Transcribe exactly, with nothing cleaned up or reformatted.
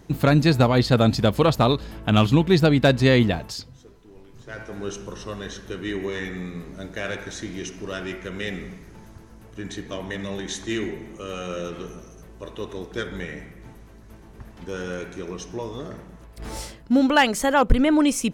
franges de baixa densitat forestal en els nuclis d'habitatge aïllats. S'ha actualitzat amb les persones que viuen, encara que sigui esporàdicament, principalment a l'estiu, eh, per tot el terme d'aquí a l'Espluga. Montblanc serà el primer municipi